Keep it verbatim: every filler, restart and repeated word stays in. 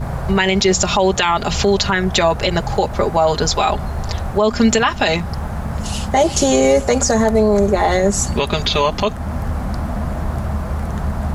manages to hold down a full-time job in the corporate world as well. Welcome, Dolapo. Thank you. Thanks for having me, guys. Welcome to our podcast.